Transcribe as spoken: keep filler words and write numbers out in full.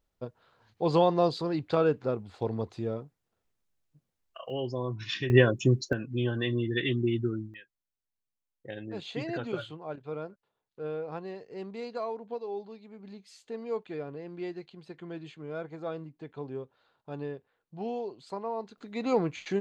O zamandan sonra iptal ettiler bu formatı ya. O zaman bir şey diyemem. Çünkü sen dünyanın en iyileri N B A'de oynuyor. Yani Ya bir şey tık ne hata. diyorsun Alperen? Ee, hani N B A'de Avrupa'da olduğu gibi bir lig sistemi yok ya, yani N B A'de kimse küme düşmüyor. Herkes aynı ligde kalıyor. Hani bu sana mantıklı geliyor mu?